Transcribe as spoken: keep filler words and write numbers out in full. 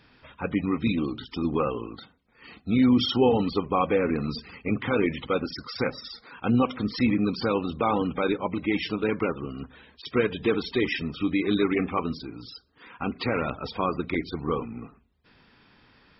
had been revealed to the world. New swarms of barbarians, encouraged by the success, and not conceiving themselves bound by the obligation of their brethren, spread devastation through the Illyrian provinces, and terror as far as the gates of Rome.